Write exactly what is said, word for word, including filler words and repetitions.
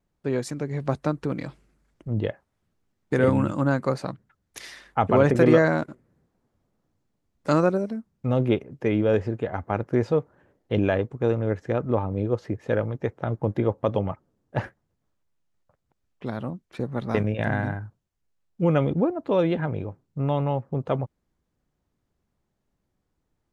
pero yo siento que es bastante unido. Ya. Pero una, Em, una cosa, igual aparte que lo, estaría... Ah, dale, dale. no, que te iba a decir que aparte de eso, en la época de universidad, los amigos sinceramente estaban contigo para tomar. Claro, sí es verdad, también. Tenía un amigo, bueno, todavía es amigo. No nos juntamos